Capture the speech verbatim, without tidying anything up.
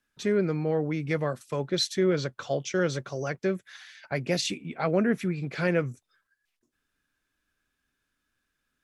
to, and the more we give our focus to as a culture, as a collective, I guess you, I wonder if we can kind of